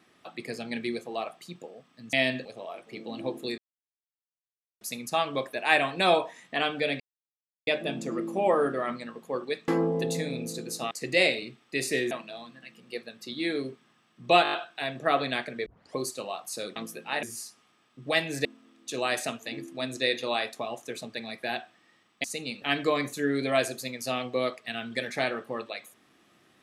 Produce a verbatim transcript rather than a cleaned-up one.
because I'm going to be with a lot of people, and, and with a lot of people, and hopefully singing songbook that I don't know, and I'm going to get them to record, or I'm going to record with the tunes to the song. Today, this is, I don't know, and then I can give them to you, but I'm probably not going to be able to post a lot, so songs that I, Wednesday, July something, Wednesday, July twelfth, or something like that, and singing. I'm going through the Rise Up Singing Songbook, and I'm going to try to record like